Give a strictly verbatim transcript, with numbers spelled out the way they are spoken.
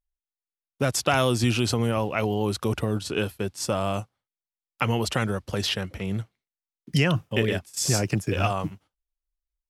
that style is usually something I'll, I will always go towards if it's, uh, I'm almost trying to replace champagne. Yeah. Oh, yeah. Yeah, I can see that. Um,